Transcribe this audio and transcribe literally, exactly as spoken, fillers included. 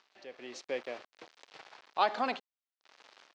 Deputy Speaker. Iconic